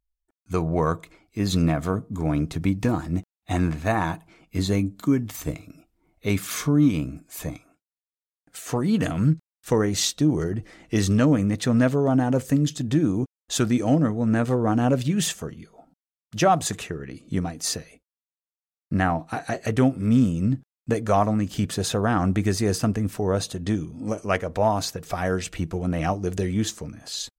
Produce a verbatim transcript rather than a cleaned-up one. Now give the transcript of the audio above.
The work is never going to be done, and that is a good thing, a freeing thing. Freedom for a steward is knowing that you'll never run out of things to do, so the owner will never run out of use for you. Job security, you might say. Now, I, I don't mean that God only keeps us around because he has something for us to do, like a boss that fires people when they outlive their usefulness.